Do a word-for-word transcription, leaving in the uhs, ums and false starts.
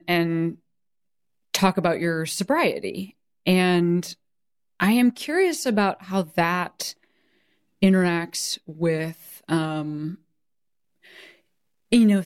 and talk about your sobriety. And I am curious about how that interacts with, um, you know,